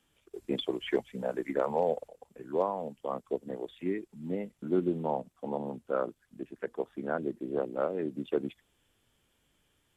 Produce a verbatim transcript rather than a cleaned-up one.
une solution finale. Évidemment, les lois, on peut encore négocier, mais l'élément fondamental de cet accord final est déjà là et déjà discuté.